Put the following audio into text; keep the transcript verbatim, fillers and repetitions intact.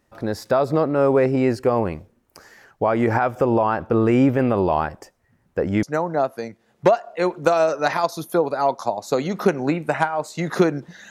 darkness does not know where he is going. While you have the light, believe in the light, that you know nothing. But it, the, the house was filled with alcohol, so you couldn't leave the house. You couldn't